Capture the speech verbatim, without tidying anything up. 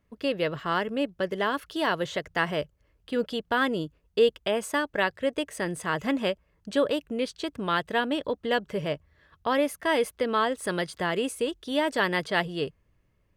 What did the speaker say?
के व्यवहार में बदलाव की आवश्यकता है, क्योंकि पानी एक ऐसा प्राकृतिक संसाधन है जो एक निश्चित मात्रा में उपलब्ध है और इसका इस्तेमाल समझदारी से किया जाना चाहिए।